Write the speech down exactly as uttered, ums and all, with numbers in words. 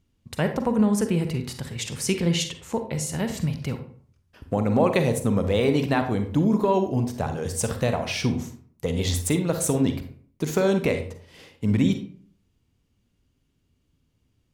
Die Wetterprognose die hat heute Christoph Sigrist von S R F Meteo. Morgen Morgen hat es nur wenig Nebel im Thurgau und der löst sich dann rasch auf. Dann ist es ziemlich sonnig. Der Föhn geht. Im Rhein